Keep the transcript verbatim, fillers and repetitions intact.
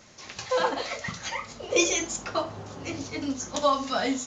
Nicht ins Kopf, nicht ins Ohr beißen.